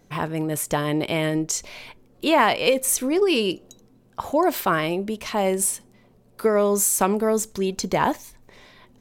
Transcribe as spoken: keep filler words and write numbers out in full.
having this done. And yeah, it's really horrifying because girls, some girls bleed to death.